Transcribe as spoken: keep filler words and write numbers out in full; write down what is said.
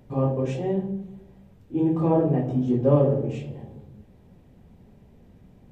کار باشه این کار نتیجه دار میشه.